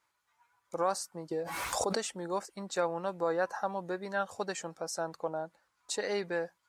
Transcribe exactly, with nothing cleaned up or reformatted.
راست میگه. خودش میگفت این جوونا باید همو ببینن خودشون پسند کنن. چه عیبه؟